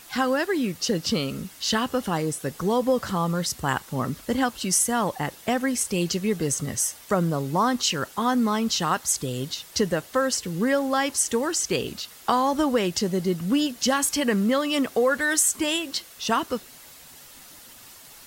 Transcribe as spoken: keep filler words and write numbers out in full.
However you cha-ching, Shopify is the global commerce platform that helps you sell at every stage of your business. From the launch your online shop stage to the first real-life store stage, all the way to the did we just hit a million orders stage. Shopify.